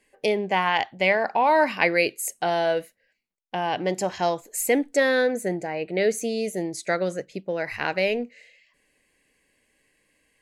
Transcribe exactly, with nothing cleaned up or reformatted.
in that there are high rates of uh, mental health symptoms and diagnoses and struggles that people are having.